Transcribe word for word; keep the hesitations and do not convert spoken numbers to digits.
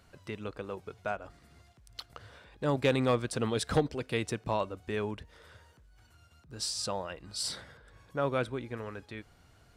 it did look a little bit better. Now getting over to the most complicated part of the build, the signs. Now guys, what you're going to want to do